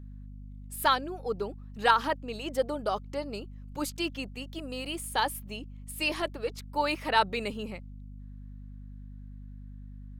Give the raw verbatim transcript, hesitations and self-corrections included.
ਸਾਨੂੰ ਉਦੋਂ ਰਾਹਤ ਮਿਲੀ ਜਦੋਂ ਡਾਕਟਰ ਨੇ ਪੁਸ਼ਟੀ ਕੀਤੀ ਕੀ ਮੇਰੀ ਸੱਸ ਦੀ ਸਿਹਤ ਵਿੱਚ ਕੋਈ ਖ਼ਰਾਬੀ ਨਹੀਂ ਹੈ।